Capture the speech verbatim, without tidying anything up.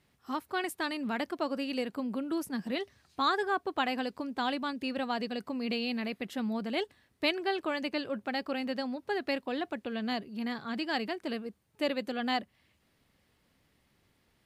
ஆப்கானிஸ்தானின் வடக்கு பகுதியில் இருக்கும் குண்டூஸ் நகரில் பாதுகாப்பு படைகளுக்கும் தாலிபான் தீவிரவாதிகளுக்கும் இடையே நடைபெற்ற மோதலில் பெண்கள், குழந்தைகள் உட்பட குறைந்தது முப்பது பேர் கொல்லப்பட்டுள்ளனர் என அதிகாரிகள் தெரிவித்துள்ளனர்.